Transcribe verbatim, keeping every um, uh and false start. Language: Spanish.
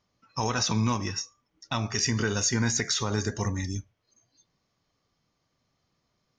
Ahora son novias, aunque sin relaciones sexuales de por medio.